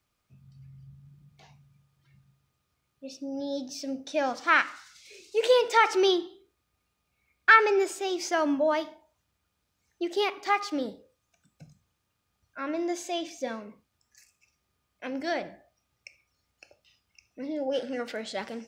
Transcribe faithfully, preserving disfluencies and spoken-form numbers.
Just need some kills. Ha! You can't touch me! I'm in the safe zone, boy. You can't touch me. I'm in the safe zone. I'm good. I'm gonna wait here for a second.